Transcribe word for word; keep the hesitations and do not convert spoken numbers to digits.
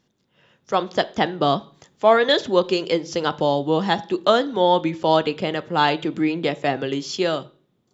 from September foreigners working in Singapore will have to earn more before they can apply to bring their families here